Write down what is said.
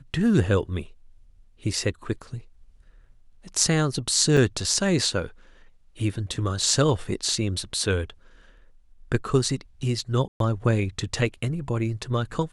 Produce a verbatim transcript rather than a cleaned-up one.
Do help me," he said quickly. "It sounds absurd to say so. Even to myself it seems absurd, because it is not my way to take anybody into my confidence.